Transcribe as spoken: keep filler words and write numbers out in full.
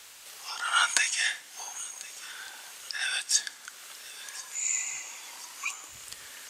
Orhan Teke. Evet.